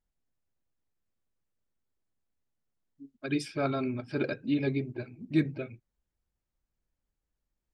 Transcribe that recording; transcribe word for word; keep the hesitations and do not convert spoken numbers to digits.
باريس فعلا فرقة تقيلة جدا جدا.